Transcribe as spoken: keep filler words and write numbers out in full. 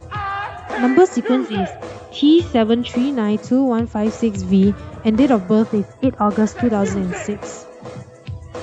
Number sequence is T seven three nine two one five six V and date of birth is eight August two thousand six.